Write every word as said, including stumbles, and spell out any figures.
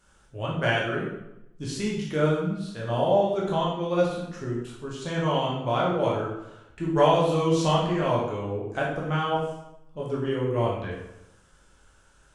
One battery, the siege guns, and all the convalescent troops were sent on by water to Brazo Santiago at the mouth of the Rio Grande.